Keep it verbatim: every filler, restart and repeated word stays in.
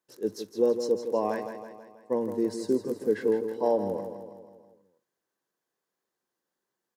its blood supply from this superficial hormone.